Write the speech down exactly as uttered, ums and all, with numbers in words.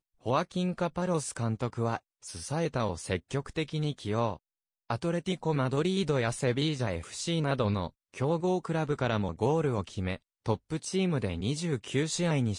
ホアキン・カパロス監督は、スサエタを積極的に起用。アトレティコ・マドリードやセビージャ エフシー などの強豪クラブからもゴールを決め、トップチームでにじゅうきゅうしあいに